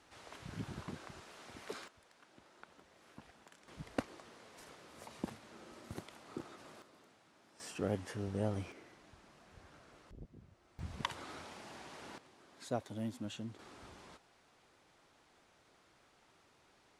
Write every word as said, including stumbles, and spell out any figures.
Straight into the valley. This afternoon's mission